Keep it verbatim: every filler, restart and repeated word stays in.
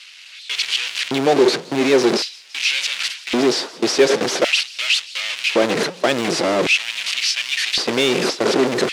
не могут не резать кризис, естественно, страшно компании, компании за семей, сотрудников.